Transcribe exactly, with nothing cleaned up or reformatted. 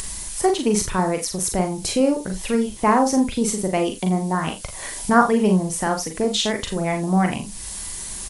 Such of these pirates will spend two or three thousand pieces of eight in a night, not leaving themselves a good shirt to wear in the morning.